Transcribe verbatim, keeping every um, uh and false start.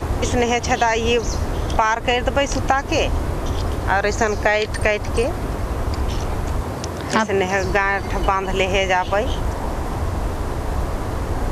इसने है छदा ये पार कर दे सुता के और ऐसा काट काट के इसने है गांठ बांध ले है जा पाई।